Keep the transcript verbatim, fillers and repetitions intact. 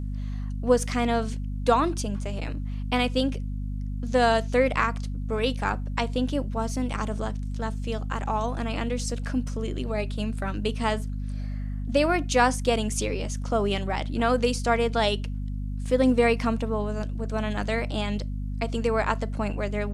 was kind of daunting to him. And I think the third act breakup, I think it wasn't out of left, left field at all, and I understood completely where it came from, because they were just getting serious, Chloe and Red. You know, they started, like, feeling very comfortable with with one another, and I think they were at the point where they